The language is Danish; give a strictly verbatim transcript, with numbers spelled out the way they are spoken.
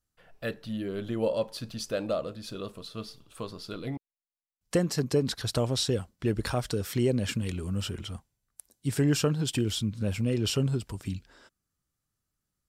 at de øh, lever op til de standarder, de sætter for, for sig selv. Ikke? Den tendens, Christoffer ser, bliver bekræftet af flere nationale undersøgelser. Ifølge Sundhedsstyrelsens nationale sundhedsprofil